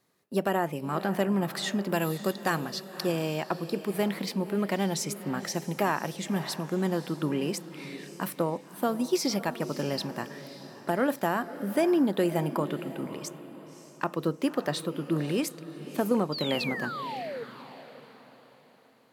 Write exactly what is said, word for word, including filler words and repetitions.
Για παράδειγμα, όταν θέλουμε να αυξήσουμε την παραγωγικότητά μας και από εκεί που δεν χρησιμοποιούμε κανένα σύστημα, ξαφνικά αρχίσουμε να χρησιμοποιούμε ένα to-do list, αυτό θα οδηγήσει σε κάποια αποτελέσματα. Παρ' όλα αυτά, δεν είναι το ιδανικό το to-do list. Από το τίποτα στο to-do list θα δούμε αποτελέσματα.